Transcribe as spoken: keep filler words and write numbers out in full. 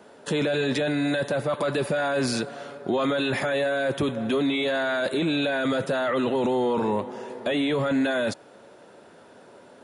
دخل الجنة فقد فاز وما الحياة الدنيا إلا متاع الغرور. أيها الناس،